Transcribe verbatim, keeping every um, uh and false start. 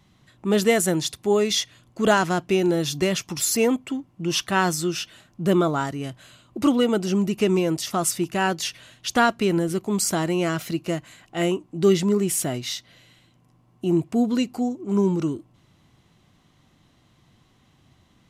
Mas dez anos depois, curava apenas dez por cento dos casos da malária. O problema dos medicamentos falsificados está apenas a começar em África em dois mil e seis. In Público, número